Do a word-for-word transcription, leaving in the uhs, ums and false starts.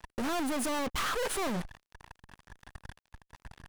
Love is all powerful.